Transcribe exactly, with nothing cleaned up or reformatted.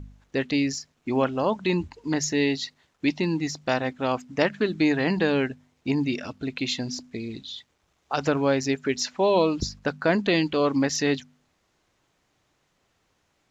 that is your logged in message within this paragraph that will be rendered in the applications page. Otherwise, if it's false, the content or message